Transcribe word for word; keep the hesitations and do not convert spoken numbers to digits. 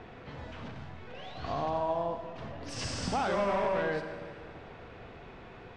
Oh. Wow, you're over.